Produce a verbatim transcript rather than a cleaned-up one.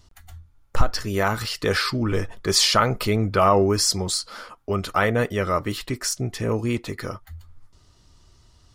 Patriarch der Schule des Shanqing-Daoismus und einer ihrer wichtigsten Theoretiker.